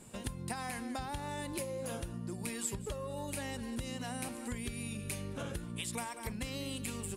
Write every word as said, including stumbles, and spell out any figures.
Tired mind, yeah, the whistle blows and then I'm free. It's like an angel's